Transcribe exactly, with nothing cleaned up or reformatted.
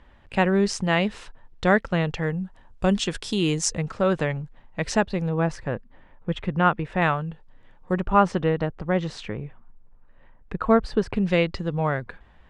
Caderousse knife, dark lantern, bunch of keys, and clothing, excepting the waistcoat, which could not be found, were deposited at the registry. The corpse was conveyed to the morgue.